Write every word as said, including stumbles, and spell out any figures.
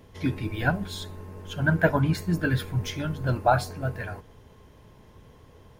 Els isquiotibials són antagonistes de les funcions del vast lateral.